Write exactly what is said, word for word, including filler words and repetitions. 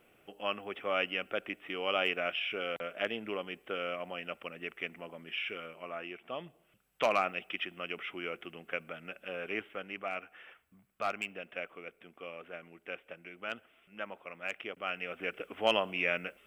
hogyha egy ilyen petíció aláírás elindul, amit a mai napon egyébként magam is aláírtam, talán egy kicsit nagyobb súllyal tudunk ebben részt venni, bár, bár mindent elkövettünk az elmúlt esztendőkben. Nem akarom elkiabálni, azért valamilyen